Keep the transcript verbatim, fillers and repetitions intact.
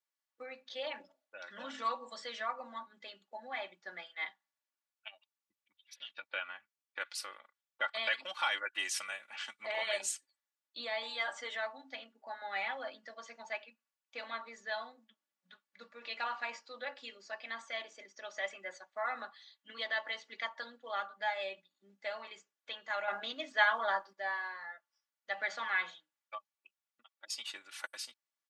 Porque Certo. no jogo você joga uma um tempo como Abby também, né? É, até, né? Que a pessoa fica é. até com raiva disso, né? No é. começo. E aí você joga um tempo como ela, então você consegue ter uma visão do, do, do porquê que ela faz tudo aquilo. Só que na série, se eles trouxessem dessa forma, não ia dar pra explicar tanto o lado da Abby. Então eles tentaram amenizar o lado da, da personagem. Faz sentido, faz sentido.